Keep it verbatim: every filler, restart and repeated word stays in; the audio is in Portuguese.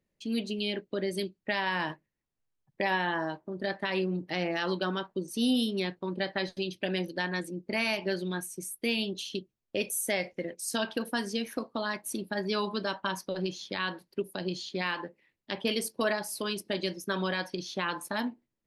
tinha o dinheiro, por exemplo, para para contratar aí um, é, alugar uma cozinha, contratar gente para me ajudar nas entregas, uma assistente, etcétera. Só que eu fazia chocolate, sim, fazia ovo da Páscoa recheado, trufa recheada, aqueles corações para Dia dos Namorados recheados, sabe?